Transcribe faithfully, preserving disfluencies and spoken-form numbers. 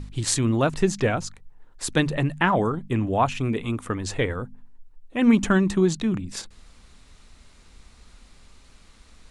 He soon left his desk, spent an hour in washing the ink from his hair, and returned to his duties.